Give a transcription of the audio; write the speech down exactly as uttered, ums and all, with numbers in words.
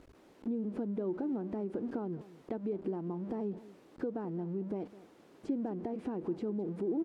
Nhưng phần đầu các ngón tay vẫn còn, đặc biệt là móng tay, cơ bản là nguyên vẹn. Trên bàn tay phải của Châu Mộng Vũ